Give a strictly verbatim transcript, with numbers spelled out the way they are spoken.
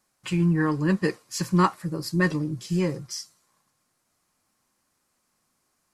Junior Olympics if not for those meddling kids.